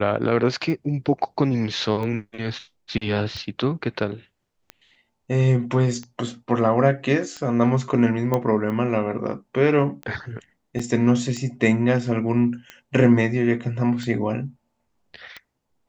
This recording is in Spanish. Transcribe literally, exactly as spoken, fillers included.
La, la verdad es que un poco con insomnio, sí, así tú, ¿qué tal? Eh, pues, pues por la hora que es, andamos con el mismo problema, la verdad. Pero, este, no sé si tengas algún remedio ya que andamos igual.